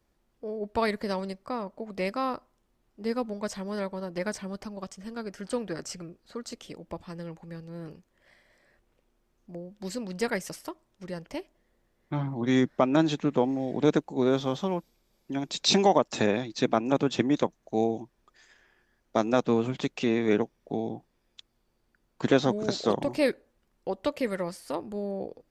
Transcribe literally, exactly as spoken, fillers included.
어, 오빠가 이렇게 나오니까 꼭 내가, 내가 뭔가 잘못 알거나 내가 잘못한 것 같은 생각이 들 정도야. 지금 솔직히 오빠 반응을 보면은. 뭐, 무슨 문제가 있었어? 우리한테? 아, 우리 만난 지도 너무 오래됐고 그래서 서로 그냥 지친 것 같아. 이제 만나도 재미도 없고, 만나도 솔직히 외롭고, 그래서 뭐, 그랬어. 어떻게, 어떻게 외로웠어? 뭐,